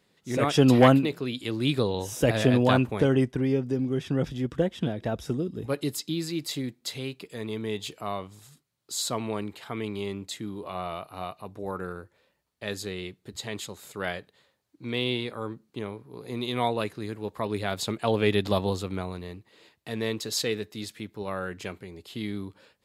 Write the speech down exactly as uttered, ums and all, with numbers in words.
You're Section not technically one, illegal. Section at, at one thirty-three of the Immigration Refugee Protection Act, absolutely. But it's easy to take an image of someone coming into a, a border as a potential threat, may or, you know, in, in all likelihood will probably have some elevated levels of melanin. And then to say that these people are jumping the queue,